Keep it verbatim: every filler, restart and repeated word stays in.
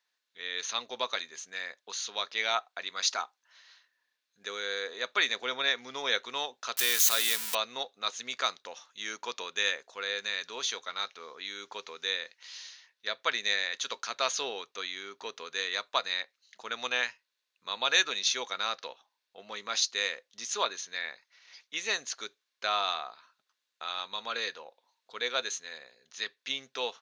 えー、さんこばかりですね、お裾分けがありました。で、やっぱりね、これもね、無農薬の家庭菜園版の夏みかんということで、これね、どうしようかなということで、やっぱりね、ちょっと硬そうということで、やっぱね、これもね、ママレードにしようかなと思いまして、実はですね、以前作ったあママレード、これがですね、絶品と